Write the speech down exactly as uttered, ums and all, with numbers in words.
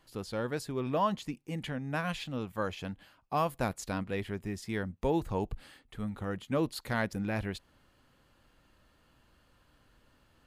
Postal Service, who will launch the international version of that stamp later this year, and both hope to encourage notes, cards and letters